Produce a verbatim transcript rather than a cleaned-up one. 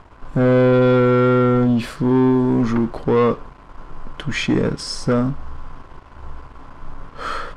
Euh, il faut, je crois, toucher à ça.